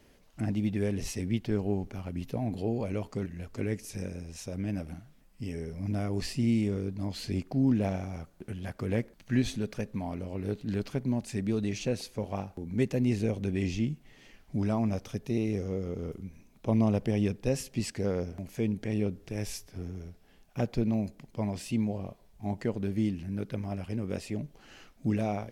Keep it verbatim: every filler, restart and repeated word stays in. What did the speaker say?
individuelle, c'est huit euros par habitant, en gros, alors que la collecte, ça, ça amène à vingt. Et euh, on a aussi euh, dans ces coûts la, la collecte plus le traitement. Alors le, le traitement de ces biodéchets se fera au méthaniseur de Bégy, où là on a traité euh, pendant la période test, puisqu'on fait une période test euh, à Tenon pendant six mois en cœur de ville, notamment à la Rénovation, où là